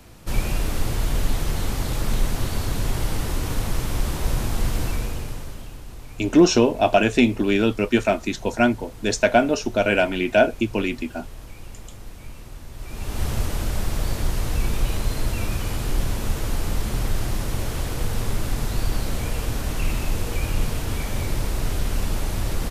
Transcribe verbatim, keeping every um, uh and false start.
Incluso aparece incluido el propio Francisco Franco, destacando su carrera militar y política.